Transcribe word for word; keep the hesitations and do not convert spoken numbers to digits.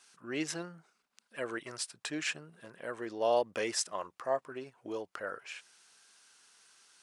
reason, every institution and every law based on property will perish.